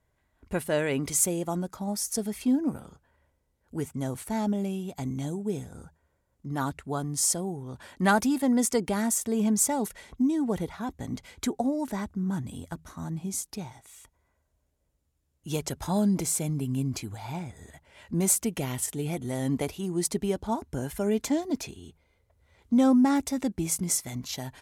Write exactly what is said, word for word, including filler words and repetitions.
preferring to save on the costs of a funeral. With no family and no will, not one soul, not even Mister Ghastly himself, knew what had happened to all that money upon his death. Yet upon descending into hell, Mister Ghastly had learned that he was to be a pauper for eternity. No matter the business venture